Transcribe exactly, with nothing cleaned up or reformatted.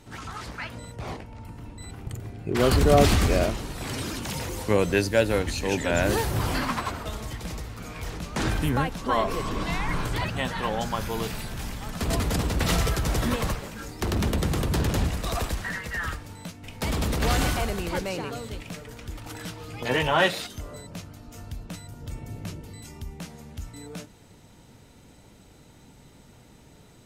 He was a dog? Yeah. Bro, these guys are so bad. Bro, I can't throw all my bullets. One enemy remaining. Very nice.